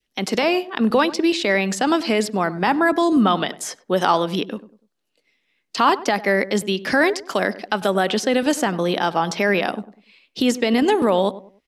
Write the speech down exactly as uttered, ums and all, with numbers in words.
And today, I'm going to be sharing some of his more memorable moments with all of you. Todd Decker is the current clerk of the Legislative Assembly of Ontario. He's been in the role